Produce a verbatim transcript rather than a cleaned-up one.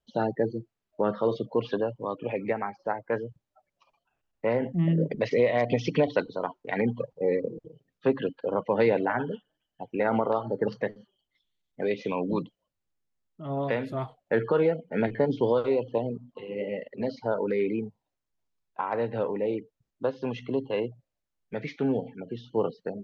الساعة كذا، وهتخلص الكورس ده وهتروح الجامعة الساعة كذا. فاهم؟ امم. بس هي هتنسيك نفسك بصراحة، يعني انت آه، فكرة الرفاهية اللي عندك هتلاقيها مرة واحدة كده اختفت، ما بقتش موجودة. اه فاهم؟ صح. القرية مكان صغير، فاهم؟ آه، ناسها قليلين، عددها قليل، بس مشكلتها ايه؟ مفيش طموح، مفيش فرص. فاهم؟